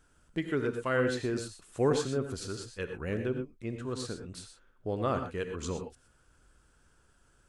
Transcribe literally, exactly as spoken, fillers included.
speaker that fires his force and emphasis at random into a sentence will not get results.